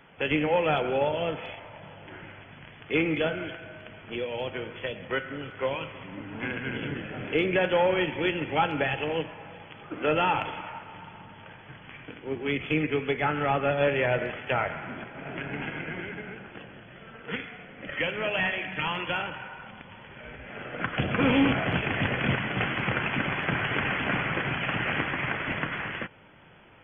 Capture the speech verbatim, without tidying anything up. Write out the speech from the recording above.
that in all our wars, England, you ought to have said Britain, of course, England always wins one battle, the last. We seem to have begun rather earlier this time. General Alexander